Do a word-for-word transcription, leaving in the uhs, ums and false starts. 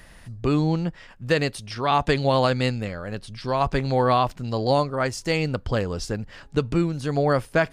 boon, then it's dropping while I'm in there, and it's dropping more often the longer I stay in the playlist, and the boons are more effective